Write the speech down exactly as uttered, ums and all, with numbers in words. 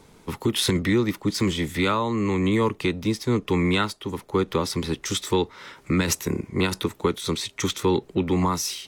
в които съм бил и в които съм живял, но Ню Йорк е единственото място, в което аз съм се чувствал местен. Място, в което съм се чувствал у дома си.